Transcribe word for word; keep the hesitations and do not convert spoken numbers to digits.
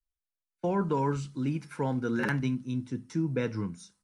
Four doors lead from the landing into two bedrooms.